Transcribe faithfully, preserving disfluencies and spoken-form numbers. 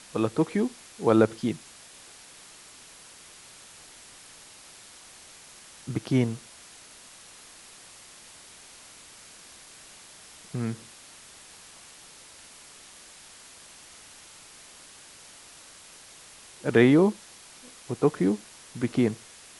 ولا طوكيو ولا بكين؟ بكين. مم. ريو وطوكيو. بكين.